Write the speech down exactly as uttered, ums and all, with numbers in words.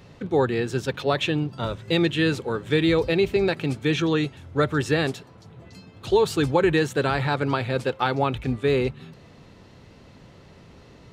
Mood board is, is a collection of images or video, anything that can visually represent closely what it is that I have in my head that I want to convey